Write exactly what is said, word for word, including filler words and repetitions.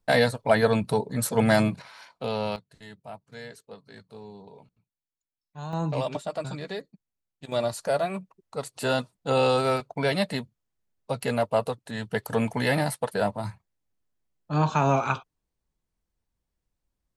Ya ya, supplier untuk instrumen, eee, di pabrik seperti itu. Oh Kalau gitu, Mas Nathan Kak. sendiri gimana sekarang kerja, eee, kuliahnya di bagian apa atau di background kuliahnya seperti apa? Oh kalau